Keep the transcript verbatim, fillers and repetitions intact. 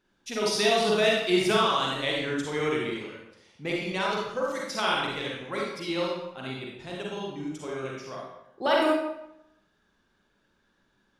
National sales event is on at your Toyota dealer, making now the perfect time to get a great deal on a dependable new Toyota truck. Lego!